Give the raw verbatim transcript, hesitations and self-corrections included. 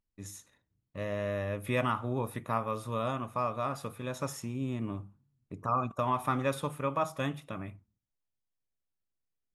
é, via na rua, ficava zoando, falava, ah, seu filho é assassino e tal. Então a família sofreu bastante também.